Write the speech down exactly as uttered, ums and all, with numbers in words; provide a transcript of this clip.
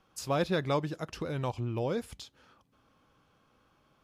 zweite ja, glaube ich, aktuell noch läuft.